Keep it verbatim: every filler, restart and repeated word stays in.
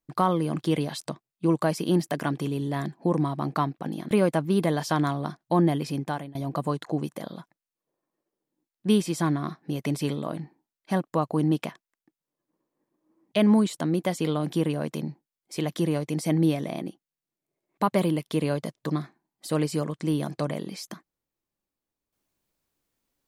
Kallion kirjasto julkaisi Instagram-tilillään hurmaavan kampanjan. Kirjoita viidellä sanalla onnellisin tarina, jonka voit kuvitella. Viisi sanaa, mietin silloin. Helppoa kuin mikä. En muista, mitä silloin kirjoitin, sillä kirjoitin sen mieleeni. Paperille kirjoitettuna se olisi ollut liian todellista.